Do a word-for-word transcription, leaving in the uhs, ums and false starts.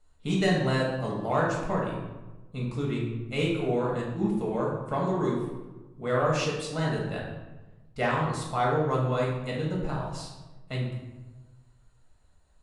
He then led a large party, including Acor and Uthor, from the roof, where our ships landed then, down a spiral runway into the palace, and